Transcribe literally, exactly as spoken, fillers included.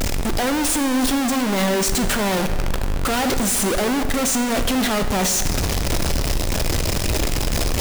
The only thing we can do now is to pray. God is the only person that can help us.